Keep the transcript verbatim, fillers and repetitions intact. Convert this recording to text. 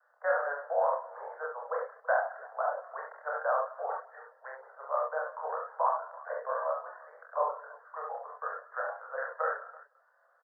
Kevin informs me that the wastebasket last week turned out forty-two readings of our best correspondence paper on which these poets and scribbled the first draft of their verses.